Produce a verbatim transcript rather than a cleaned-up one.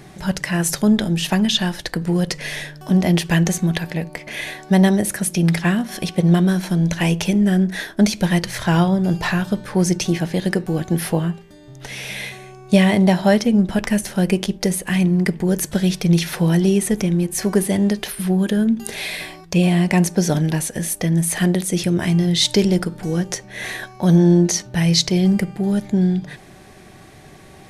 Podcast rund um Schwangerschaft, Geburt und entspanntes Mutterglück. Mein Name ist Christine Graf, ich bin Mama von drei Kindern und ich bereite Frauen und Paare positiv auf ihre Geburten vor. Ja, in der heutigen Podcast-Folge gibt es einen Geburtsbericht, den ich vorlese, der mir zugesendet wurde, der ganz besonders ist, denn es handelt sich um eine stille Geburt und bei stillen Geburten